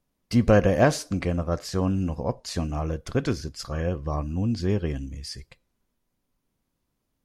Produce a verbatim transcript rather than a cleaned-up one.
Die bei der ersten Generation noch optionale dritte Sitzreihe war nun serienmäßig.